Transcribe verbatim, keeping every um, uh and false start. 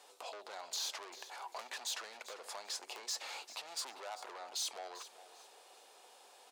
pull down straight, unconstrained by the flanks of the case, you can easily wrap it around a smaller